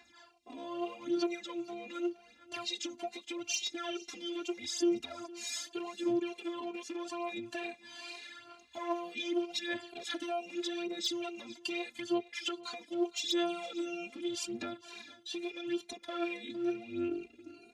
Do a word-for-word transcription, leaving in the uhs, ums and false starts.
어, 이제 정부는 다시 좀 본격적으로 추진할 분위기가 좀 있습니다. 여러 가지 우려가 우려스러운 상황인데 어, 이 문제, 사대강 문제는 십 년 넘게 계속 추적하고 취재하는 분이 있습니다. 지금은 뉴스타파에 있는